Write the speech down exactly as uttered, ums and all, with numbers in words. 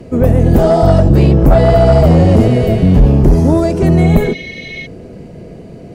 Lord, we pray.